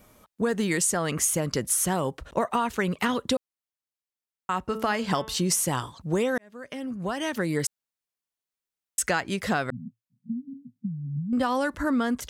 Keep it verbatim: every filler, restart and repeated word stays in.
Whether you're selling scented soap or offering outdoor, Shopify helps you sell wherever and whatever you're. It's got you covered. one dollar per month